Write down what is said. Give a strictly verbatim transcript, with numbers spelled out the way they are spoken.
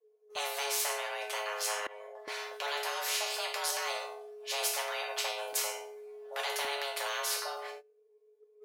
I vy se milujte navzájem. Podle toho všichni poznají, že jste moji učeníci. Budete-li mít lásku,